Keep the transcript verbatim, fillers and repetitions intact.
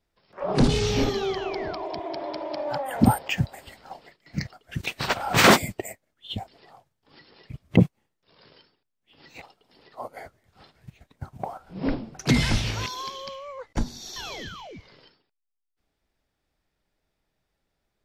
La mia faccia meglio non vederla perché la vede, mi chiamano, quindi io non avevo perché di ancora.